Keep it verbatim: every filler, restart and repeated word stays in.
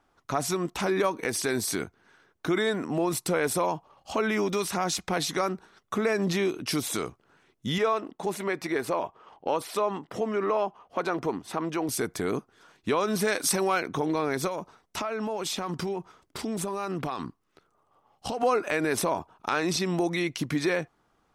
가슴 탄력 에센스, 그린 몬스터에서 헐리우드 사십팔 시간 클렌즈 주스, 이연 코스메틱에서 어썸 포뮬러 화장품 삼 종 세트, 연세 생활 건강에서 탈모 샴푸 풍성한 밤, 허벌앤에서 안심모기 기피제